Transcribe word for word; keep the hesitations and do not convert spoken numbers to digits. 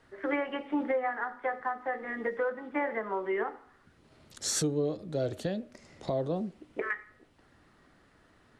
Sıvıya geçince yani akciğer kanserlerinde dördüncü evre mi oluyor? Sıvı derken, pardon? Yani